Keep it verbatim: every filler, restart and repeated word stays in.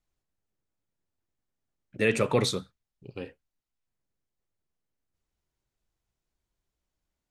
Derecho a corso. Ok.